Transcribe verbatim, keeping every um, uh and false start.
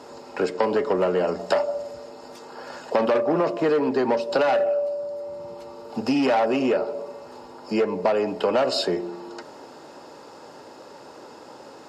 responde con la lealtad. Cuando algunos quieren demostrar día a día y envalentonarse